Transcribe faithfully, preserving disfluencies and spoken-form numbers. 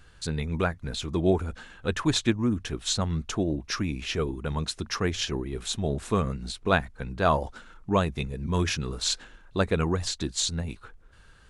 glistening blackness of the water, a twisted root of some tall tree showed amongst the tracery of small ferns, black and dull, writhing and motionless, like an arrested snake.